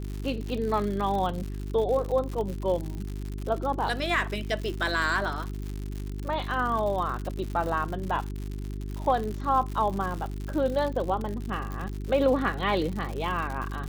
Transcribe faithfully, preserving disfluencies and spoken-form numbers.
กินกินนอนนอนตัวอ้วนอ้วนกลมกลมแล้วก็แบบแล้วไม่อยากเป็นกะปิปลาร้าเหรอไม่เอาอ่ะกะปิปลาร้ามันแบบคนชอบเอามาแบบคือเนื่องจากว่ามันหาไม่รู้หาง่ายหรือหายากอะอะ